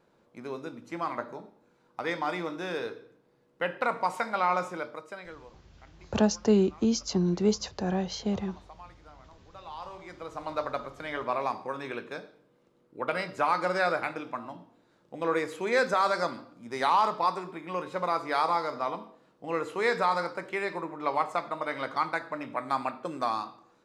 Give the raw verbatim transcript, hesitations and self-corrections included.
இது வந்து நிச்சயமாக நடக்கும். அதே மாதிரி வந்து பெற்ற பசங்களால் சில பிரச்சனைகள் வரும். Простые истины, двести вторая серия. உடல் ஆரோக்கியத்தில் சம்பந்தப்பட்ட பிரச்சனைகள் வரலாம் குழந்தைகளுக்கு. உடனே ஜாகிரதையாக அதை ஹேண்டில் பண்ணும். உங்களுடைய சுய ஜாதகம் இதை யார் பார்த்துக்கிட்டு இருக்கீங்களோ, ரிஷபராசி யாராக இருந்தாலும் உங்களுடைய சுய ஜாதகத்தை கீழே கொடுக்கப்பட்டுள்ள வாட்ஸ்அப் நம்பரை எங்களை கான்டாக்ட் பண்ணி பண்ணால் மட்டும்தான்